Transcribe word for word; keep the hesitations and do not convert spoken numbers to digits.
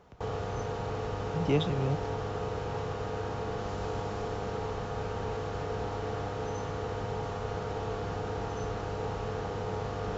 Где живет?